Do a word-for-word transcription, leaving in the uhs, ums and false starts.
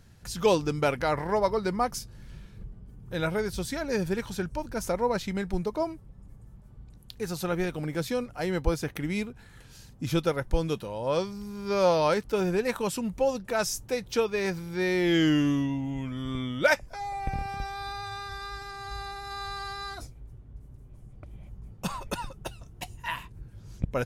Goldenberg, arroba Goldenmax en las redes sociales, desde lejos el podcast, arroba gmail punto com. Esas son las vías de comunicación, ahí me podés escribir y yo te respondo todo. Esto desde lejos, un podcast hecho desde... para